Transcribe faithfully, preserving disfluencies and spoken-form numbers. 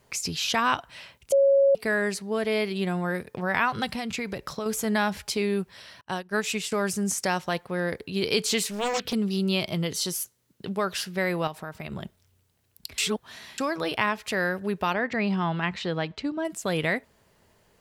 He shot acres, wooded, you know, we're, we're out in the country, but close enough to uh, grocery stores and stuff. Like we're, it's just really convenient, and it's just it works very well for our family. Shortly after we bought our dream home, actually like two months later,